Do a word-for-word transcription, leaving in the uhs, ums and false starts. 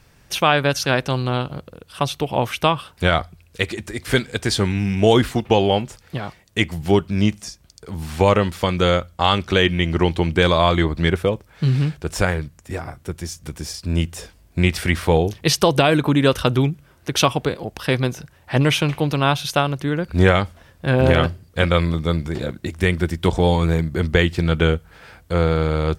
zwaaie wedstrijd, dan uh, gaan ze toch overstag. Ja, ik, ik vind het is een mooi voetballand. Ja. Ik word niet warm van de aankleding rondom Dele Alli op het middenveld. Mm-hmm. Dat zijn, ja, dat is, dat is niet, niet frivol. Is het al duidelijk hoe hij dat gaat doen? Want ik zag op, op een gegeven moment Henderson komt ernaast te staan natuurlijk. Ja, uh, ja. En dan, dan ja, ik denk dat hij toch wel een, een beetje naar de uh,